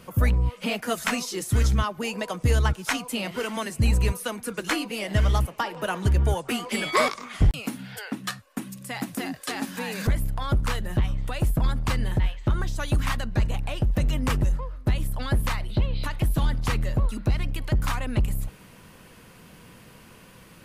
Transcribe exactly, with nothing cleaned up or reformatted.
Free handcuffs, leashes, switch my wig, make him feel like he cheating. Put him on his knees, give him something to believe in. Never lost a fight, but I'm looking for a beat in the book. Tap, tap, tap, wrist on glitter, waist on thinner. I'ma show you how to bag an eight-figure nigga. Face on zaddy, pockets on jigger. You better get the card and make it.